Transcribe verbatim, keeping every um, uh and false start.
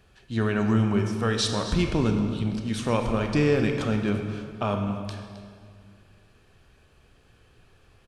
you're in a room with very smart people and you, you throw up an idea and it kind of um,